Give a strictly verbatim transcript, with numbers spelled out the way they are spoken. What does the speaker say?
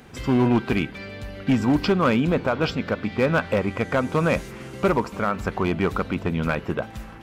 Sululu tri. Izvučeno je ime tadašnjeg kapitena Erika Cantone, prvog stranca koji je bio kapitan Uniteda.